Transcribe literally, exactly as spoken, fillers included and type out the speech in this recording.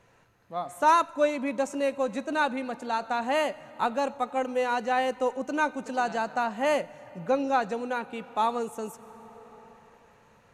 सांप कोई भी डसने को जितना भी मचलाता है, अगर पकड़ में आ जाए तो उतना कुचला जाता है। गंगा जमुना की पावन संस्कृति